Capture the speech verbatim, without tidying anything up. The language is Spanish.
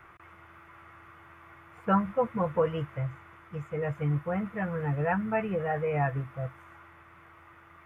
Son cosmopolitas y se las encuentra en una gran variedad de hábitats.